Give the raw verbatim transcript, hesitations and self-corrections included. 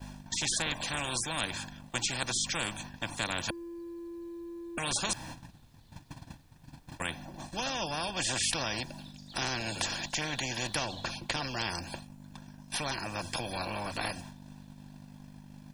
She saved Carol's life when she had a stroke and fell out of Carol's husband. Well, I was asleep and Judy the dog come round, flat of a paw like that.